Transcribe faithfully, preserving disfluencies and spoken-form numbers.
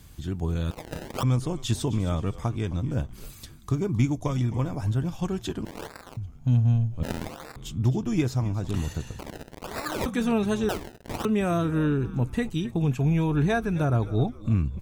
를 보여야 하면서 지소미아를 파기했는데 그게 미국과 일본에 완전히 허를 찌른 거예요. 누구도 예상하지 못했던. 국회에서는 사실 지소미아를 뭐 폐기 혹은 종료를 해야 된다라고 음.